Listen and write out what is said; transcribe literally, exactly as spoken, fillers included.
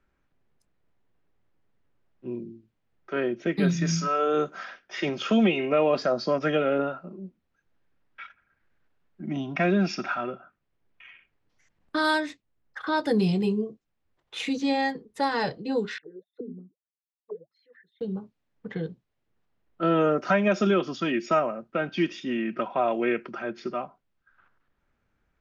嗯，对，这个其实嗯，挺出名的，我想说这个人你应该认识他的。他他的年龄区间在六十岁吗？或者七十岁吗？或者呃，他应该是六十岁以上了，但具体的话我也不太知道。